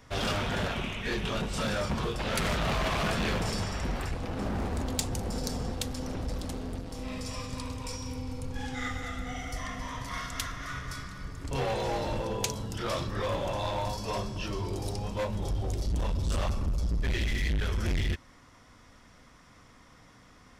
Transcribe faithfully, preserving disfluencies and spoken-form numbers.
Itu saya kutarayo. Om Jabra Bamju Bamuhu Bamsa Pidavi